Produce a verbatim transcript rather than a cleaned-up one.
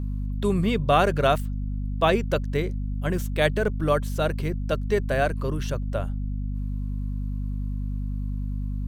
तुम्ही bar graph, पाई तक्ते आणि scatter plot सारखे तक्ते तयार करू शकता.